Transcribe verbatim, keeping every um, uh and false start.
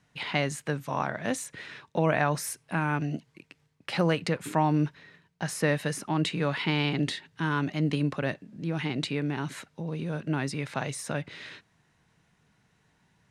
has the virus, or else um, collect it from a surface onto your hand um, and then put it your hand to your mouth or your nose or your face. So